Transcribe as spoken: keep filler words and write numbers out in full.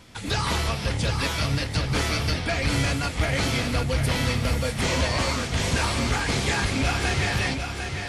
No, I'll let you live a little bit with the pain and the pain, you know it's only the beginning. No, right, yeah, no,